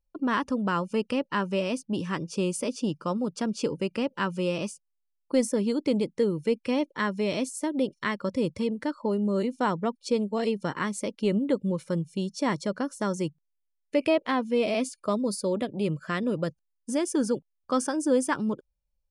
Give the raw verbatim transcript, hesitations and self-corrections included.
Mã thông báo vê kép a vê ét bị hạn chế sẽ chỉ có một trăm triệu vê kép a vê ét. Quyền sở hữu tiền điện tử vê kép a vê ét xác định ai có thể thêm các khối mới vào blockchain Wave và ai sẽ kiếm được một phần phí trả cho các giao dịch. vê kép a vê ét có một số đặc điểm khá nổi bật, dễ sử dụng, có sẵn dưới dạng một